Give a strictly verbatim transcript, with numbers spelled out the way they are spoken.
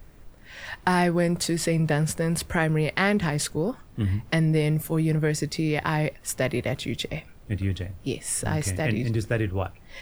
I went to Saint Dunstan's primary and high school. Mm-hmm. And then for university, I studied at U J. At U J? Yes, okay. I studied. And, and you studied what?